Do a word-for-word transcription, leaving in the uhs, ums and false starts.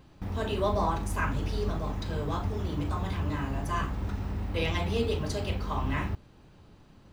พอดีว่าบอสสั่งให้พี่มาบอกเธอว่าพรุ่งนี้ไม่ต้องมาทำงานแล้วจ้ะเดี๋ยวยังไงพี่ให้เด็กมาช่วยเก็บของนะ